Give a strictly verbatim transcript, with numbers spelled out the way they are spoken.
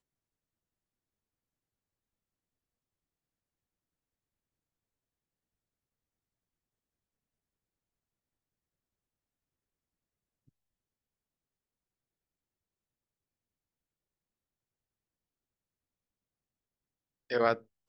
Eu, a-